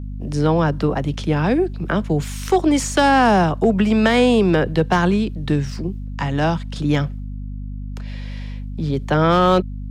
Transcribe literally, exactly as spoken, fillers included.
disons, à, à des clients à eux, hein, vos fournisseurs oublient même de parler de vous à leurs clients. Il est temps